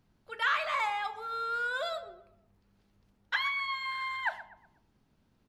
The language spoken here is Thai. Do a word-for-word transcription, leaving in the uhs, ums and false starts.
กูได้แล้วมึง